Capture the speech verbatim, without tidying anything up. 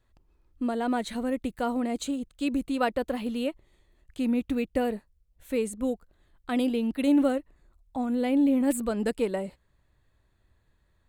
मला माझ्यावर टीका होण्याची इतकी भीती वाटत राहिलीये की मी ट्विटर, फेसबुक आणि लिंक्डइनवर ऑनलाइन लिहिणंच बंद केलंय.